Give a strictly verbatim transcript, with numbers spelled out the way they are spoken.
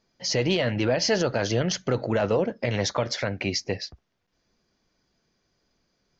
Seria en diverses ocasions procurador en les Corts franquistes.